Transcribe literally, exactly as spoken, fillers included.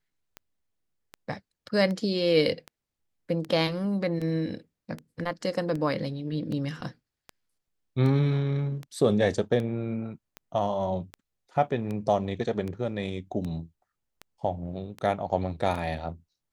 แบบเพื่อนที่เป็นแก๊งเป็นแบบนัดเจอกันบ่อยๆอะไรอย่างนี้มีมีไหมคะอืมส่วนใหญ่จะเป็นเอ่อถ้าเป็นตอนนี้ก็จะเป็นเพื่อนในกลุ่มของการออกกำลังกายอะครับ